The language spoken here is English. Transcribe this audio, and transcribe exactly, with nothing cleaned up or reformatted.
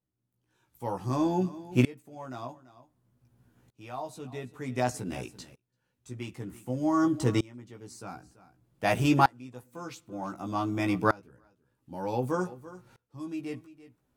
For whom he did foreknow, he also did predestinate to be conformed to the image of his Son, that he might be the firstborn among many brethren. Moreover, whom he did